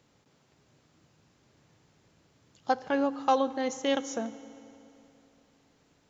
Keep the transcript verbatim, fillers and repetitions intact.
отрывок холодное сердце